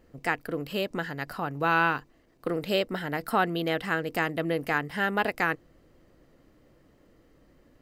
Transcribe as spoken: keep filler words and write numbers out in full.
การกรุงเทพมหานครว่ากรุงเทพมหานครมีแนวทางในการดำเนินการห้ามาตรการ